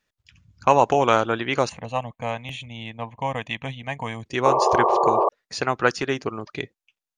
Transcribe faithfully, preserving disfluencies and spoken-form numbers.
Avapoolajal oli vigastada saanud ka Nižni Novgorodi põhimängujuht Ivan Strbkov, kes enam platsile ei tulnudki.